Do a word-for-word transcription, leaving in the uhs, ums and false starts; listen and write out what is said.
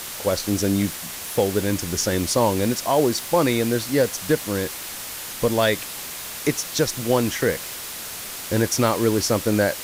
questions and you fold it into the same song, and it's always funny, and there's yeah it's different, but like it's just one trick, and it's not really something that